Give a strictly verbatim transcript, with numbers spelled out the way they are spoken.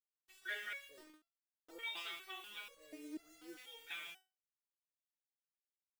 Will also come with a reusable metal